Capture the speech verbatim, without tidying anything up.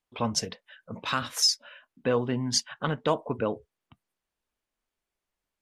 planted, and paths, buildings and a dock were built.